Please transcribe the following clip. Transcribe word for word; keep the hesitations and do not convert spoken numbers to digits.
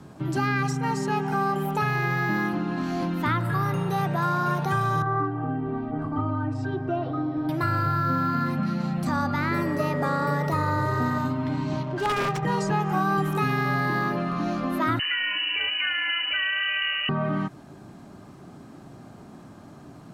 جشنش گفتن فرخنده بادا خورشید ایمان تابنده بادا جشنش گفتن فر